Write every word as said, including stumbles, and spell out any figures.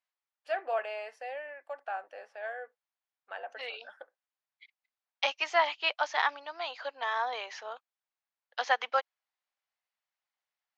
ser bore, ser cortante, ser mala persona. Sí. Es que, ¿sabes qué? O sea, a mí no me dijo nada de eso. O sea, tipo,